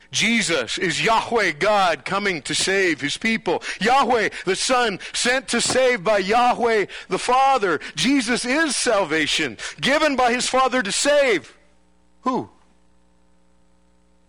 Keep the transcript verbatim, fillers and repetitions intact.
Jesus is Yahweh God coming to save His people. Yahweh the Son sent to save by Yahweh the Father. Jesus is salvation given by His Father to save. Who?